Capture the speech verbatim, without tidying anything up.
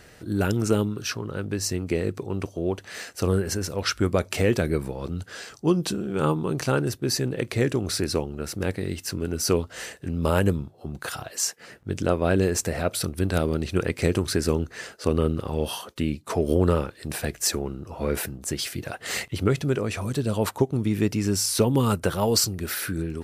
langsam schon ein bisschen gelb und rot, sondern es ist auch spürbar kälter geworden. Und wir haben ein kleines bisschen Erkältungssaison, das merke ich zumindest so in meinem Umkreis. Mittlerweile ist der Herbst und Winter aber nicht nur Erkältungssaison, sondern auch die Corona-Infektionen häufen sich wieder. Ich möchte mit euch heute darauf gucken, wie wir dieses Sommer-Draußen-Gefühl